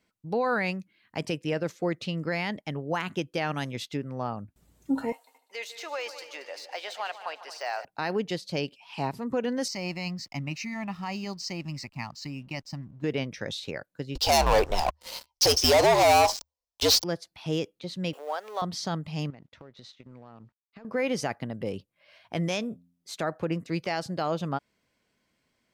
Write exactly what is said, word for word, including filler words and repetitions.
Boring. I take the other fourteen grand and whack it down on your student loan. Okay. There's two ways to do this. I just want to point this out. I would just take half and put in the savings and make sure you're in a high yield savings account so you get some good interest here because you can right now. Take the other half. Just let's pay it. Just make one lump sum payment towards a student loan. How great is that going to be? And then start putting three thousand dollars a month